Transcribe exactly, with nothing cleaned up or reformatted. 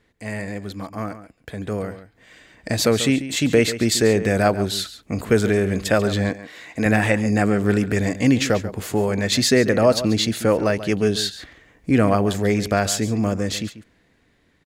and it was my aunt, Pandora. And so she, she basically said that I was inquisitive, intelligent, and that I had never really been in any trouble before. And that she said that ultimately she felt like it was, you know, I was raised by a single mother, and she